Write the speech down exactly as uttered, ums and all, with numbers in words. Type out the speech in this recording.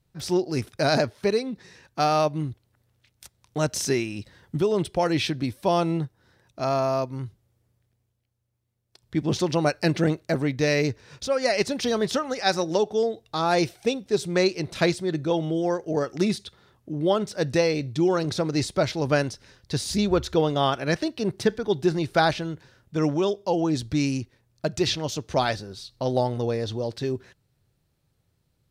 Absolutely uh, fitting. Um, let's see. Villains Party should be fun. Um, people are still talking about entering every day. So, yeah, it's interesting. I mean, certainly as a local, I think this may entice me to go more, or at least once a day during some of these special events to see what's going on. And I think in typical Disney fashion, there will always be additional surprises along the way as well, too.